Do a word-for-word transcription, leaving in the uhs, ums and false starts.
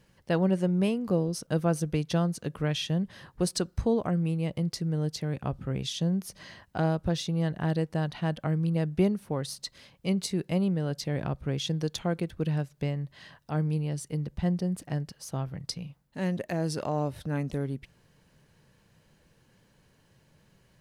that one of the main goals of Azerbaijan's aggression was to pull Armenia into military operations. Uh, Pashinyan added that had Armenia been forced into any military operation, the target would have been Armenia's independence and sovereignty. And as of nine thirty p.m.